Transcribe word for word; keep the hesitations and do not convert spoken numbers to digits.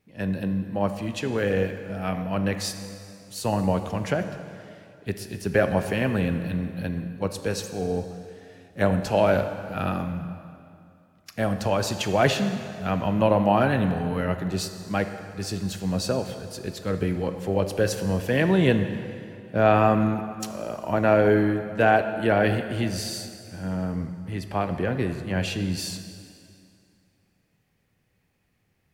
and, and my future, where um, I next sign my contract. It's it's about my family and, and, and what's best for our entire um, our entire situation. Um, I'm not on my own anymore, where I can just make decisions for myself. It's it's got to be what for what's best for my family, and um, I know that you know his um, his partner Bianca, you know she's